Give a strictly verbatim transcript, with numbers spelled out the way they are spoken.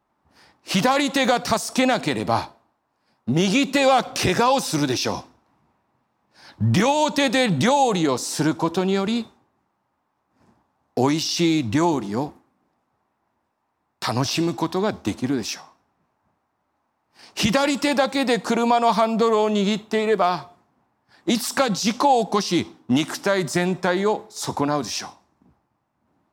左手が助けなければ、右手は怪我をするでしょう。両手で料理をすることにより、美味しい料理を楽しむことができるでしょう。左手だけで車のハンドルを握っていれば、いつか事故を起こし、肉体全体を損なうでしょう。